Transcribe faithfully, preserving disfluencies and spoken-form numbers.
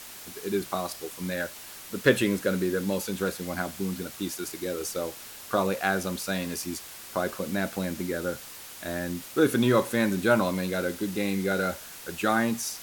it is possible from there. The pitching is going to be the most interesting one, how Boone's going to piece this together. So probably, as I'm saying, is he's probably putting that plan together. And really for New York fans in general, I mean, you got a good game. You got a, a Giants